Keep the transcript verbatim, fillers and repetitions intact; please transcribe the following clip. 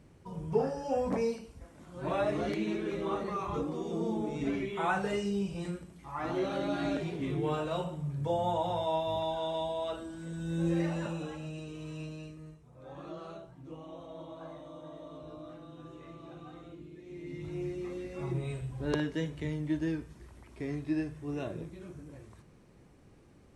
عليهم ولا الضالين. Can you do, can you do the full out?